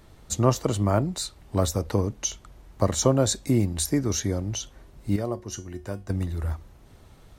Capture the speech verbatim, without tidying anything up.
Les nostres mans, les de tots, persones i institucions, hi ha la possibilitat de millorar.